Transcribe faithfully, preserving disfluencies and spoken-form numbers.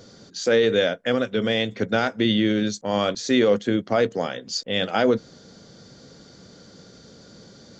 say that eminent domain could not be used on C O two pipelines. And I would